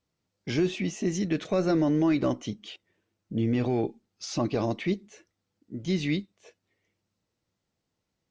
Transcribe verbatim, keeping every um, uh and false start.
Je suis saisi de trois amendements identiques, numéros cent quarante-huit, dix-huit